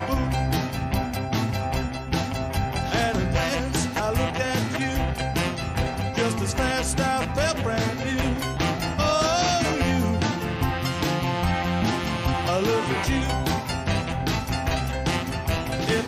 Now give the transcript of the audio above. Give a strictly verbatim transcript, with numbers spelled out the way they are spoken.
At a dance, I looked at you, just as fast I felt brand new. Oh, you, I look at you. If